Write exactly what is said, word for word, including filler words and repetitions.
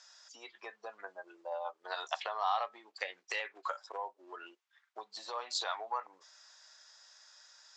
كتير جدا من من الافلام العربي، وكانتاج وكاخراج والديزاينز عموما